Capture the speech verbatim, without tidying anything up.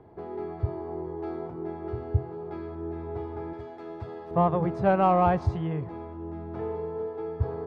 Father, we turn our eyes to you.